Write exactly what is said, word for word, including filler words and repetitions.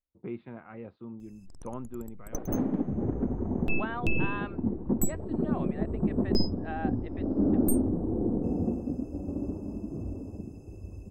patient, I assume you don't do any biopsy. Well, um, yes and no. I mean, I think if it's uh, if it's